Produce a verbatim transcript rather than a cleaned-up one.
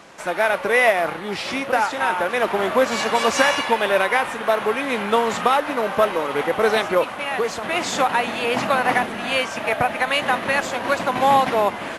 Questa gara tre è riuscita impressionante, a... almeno come in questo secondo set, come le ragazze di Barbolini non sbagliano un pallone, perché per esempio sì, questo... spesso a Iesi, con le ragazze di Iesi che praticamente hanno perso in questo modo